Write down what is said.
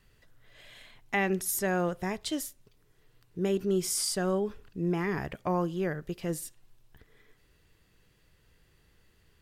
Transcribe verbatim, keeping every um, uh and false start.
And so that just made me so mad all year, because